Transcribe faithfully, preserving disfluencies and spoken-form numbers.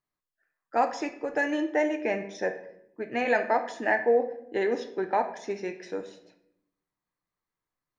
Kaksikud on intelligentsed, kuid neil on kaks nägu ja justkui kaks isiksust.